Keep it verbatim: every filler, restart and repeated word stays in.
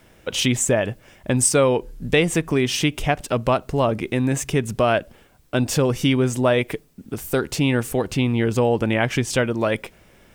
what she said. And so basically she kept a butt plug in this kid's butt until he was like thirteen or fourteen years old, and he actually started like